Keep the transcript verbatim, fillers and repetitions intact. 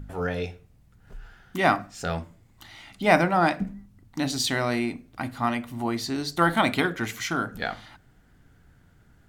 Ray. Yeah. So. Yeah, they're not necessarily iconic voices. They're iconic characters for sure. Yeah.